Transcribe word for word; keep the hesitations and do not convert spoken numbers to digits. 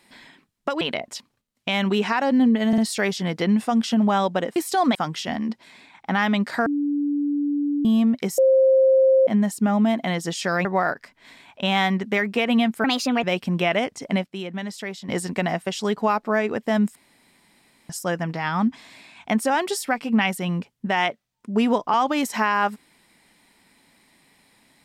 But we made it. And we had an administration. It didn't function well, but it still functioned. And I'm encouraged the team is in this moment and is assuring their work. And they're getting information where they can get it. And if the administration isn't going to officially cooperate with them, slow them down. And so I'm just recognizing that we will always have